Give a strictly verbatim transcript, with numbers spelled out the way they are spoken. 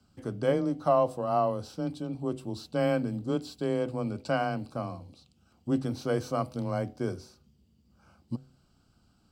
Make a daily call for our ascension, which will stand in good stead when the time comes. We can say something like this.